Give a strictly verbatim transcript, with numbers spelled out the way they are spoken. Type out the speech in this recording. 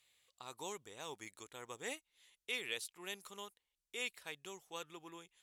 আগৰ বেয়া অভিজ্ঞতাৰ বাবে এই ৰেষ্টুৰেণ্টখনত এই খাদ্যৰ সোৱাদ ল'বলৈ